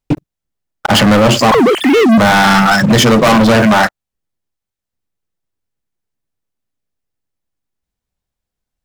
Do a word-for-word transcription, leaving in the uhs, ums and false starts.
عشان ما يبقاش طعم ما النشا ده طعمه ظاهر معاك.